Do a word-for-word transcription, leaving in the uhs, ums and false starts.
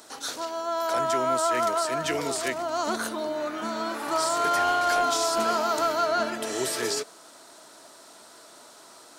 感情の制御、戦場の制御、全てを監視する統制する。